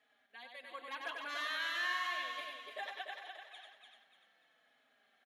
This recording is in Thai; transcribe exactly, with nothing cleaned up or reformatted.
ได้เป็นคนรักดอกไม้